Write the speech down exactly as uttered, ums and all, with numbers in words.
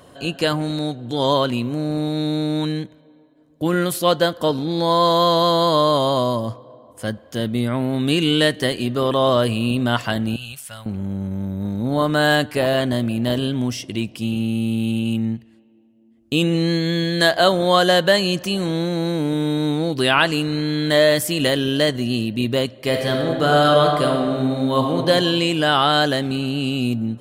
أولئك هم الظالمون قل صدق الله فاتبعوا ملة إبراهيم حنيفا وما كان من المشركين إن أول بيت وضع للناس للذي ببكة مباركا وهدى للعالمين